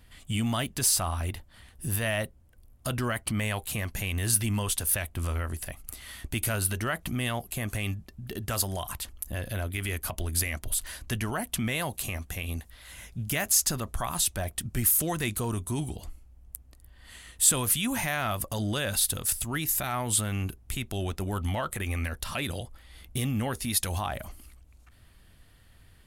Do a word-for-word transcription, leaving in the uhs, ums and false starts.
you might decide that a direct mail campaign is the most effective of everything, because the direct mail campaign d- does a lot. And I'll give you a couple examples. The direct mail campaign gets to the prospect before they go to Google. So if you have a list of three thousand people with the word marketing in their title in Northeast Ohio,